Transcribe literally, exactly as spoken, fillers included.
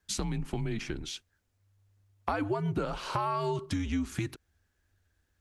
some informations. I wonder, how do you fit